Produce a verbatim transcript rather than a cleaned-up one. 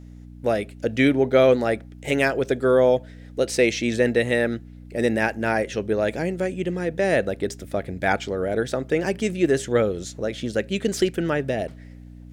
Like, a dude will go and, like, hang out with a girl. Let's say she's into him. And then that night, she'll be like, I invite you to my bed. Like, it's the fucking Bachelorette or something. I give you this rose. Like, she's like, you can sleep in my bed.